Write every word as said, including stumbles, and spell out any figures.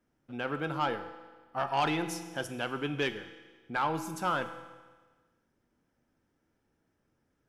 never been higher. Our audience has never been bigger. Now is the time.